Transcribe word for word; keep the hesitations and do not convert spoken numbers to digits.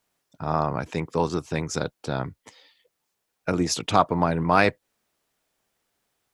Um, I think those are the things that, um, at least are top of mind in my